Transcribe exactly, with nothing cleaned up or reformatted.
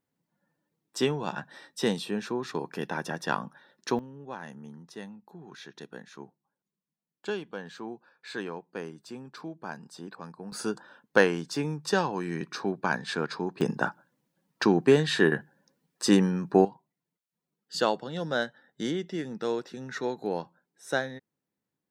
今晚建勋叔叔给大家讲《中外民间故事》这本书。这本书是由北京出版集团公司北京教育出版社出品的，主编是金波。小朋友们一定都听说过三